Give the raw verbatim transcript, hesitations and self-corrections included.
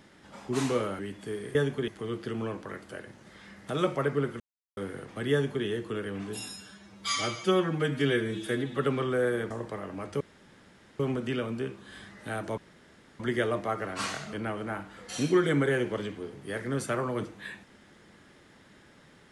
குடும்ப வைத்து மரியாதைக்குரிய திருமணம் படம் எடுத்தார். நல்ல படைப்புகளுக்கு மரியாதைக்குரிய இயக்குனரை வந்து மற்றொரு மத்தியில் தனிப்பட்ட முறையில் பரவாயில்ல, மற்ற மத்தியில் வந்து பப்ளிக்கெல்லாம் பார்க்குறாங்க. என்ன ஆகுதுன்னா உங்களுடைய மரியாதை குறைஞ்சி போகுது. ஏற்கனவே சரவணன் கொஞ்சம்